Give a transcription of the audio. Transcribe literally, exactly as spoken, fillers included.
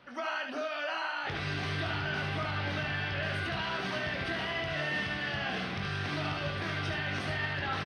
Riding Hood, I got a problem that is complicated. Roll through Texas and I